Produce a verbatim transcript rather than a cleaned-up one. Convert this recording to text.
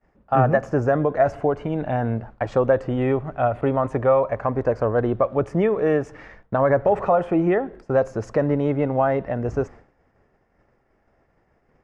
Uh, mm-hmm. That's the ZenBook S fourteen, and I showed that to you uh, three months ago at Computex already. But what's new is now I got both colors for you here. So that's the Scandinavian white, and this is